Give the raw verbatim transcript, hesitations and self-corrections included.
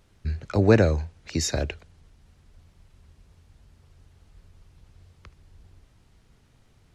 "A widow," he said.